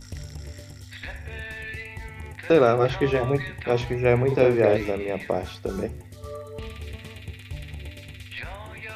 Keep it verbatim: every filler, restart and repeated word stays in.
Sei lá, eu acho que já é muito, acho que já é muita viagem da minha parte também.